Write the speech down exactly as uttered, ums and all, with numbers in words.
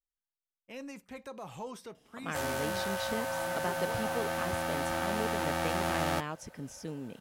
And they've picked up a host of pre- my relationships, about the people I spend time with, and the things I allow to consume me.